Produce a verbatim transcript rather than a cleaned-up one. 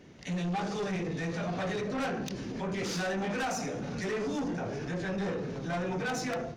en el marco de, de esta campaña electoral, porque la democracia que les gusta defender, la democracia